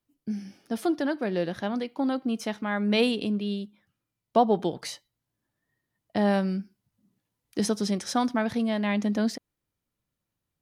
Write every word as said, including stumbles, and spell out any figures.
Dat vond ik dan ook weer lullig, hè? Want ik kon ook niet, zeg maar, mee in die babbelbox. Um, dus dat was interessant, maar we gingen naar een tentoonstelling.